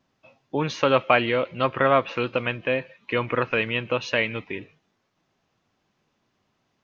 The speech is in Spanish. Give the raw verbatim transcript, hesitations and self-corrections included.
Un solo fallo no prueba absolutamente que un procedimiento sea inútil.